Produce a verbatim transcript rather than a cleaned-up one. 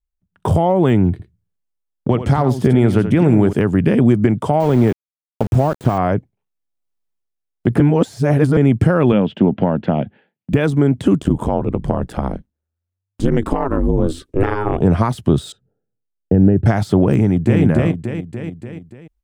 calling what, what Palestinians, Palestinians are dealing with every day. We've been calling it apartheid because most sad is any parallels to apartheid. Desmond Tutu called it apartheid. Jimmy Carter, who is now in hospice and may pass away any day now. Day, day, day, day, day.